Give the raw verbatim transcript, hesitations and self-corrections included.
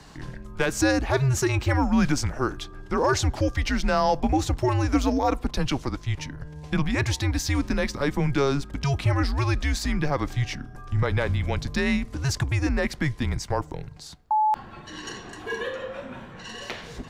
That said, having the second camera really doesn't hurt. There are some cool features now, but most importantly, there's a lot of potential for the future. It'll be interesting to see what the next iPhone does, but dual cameras really do seem to have a future. You might not need one today, but this could be the next big thing in smartphones.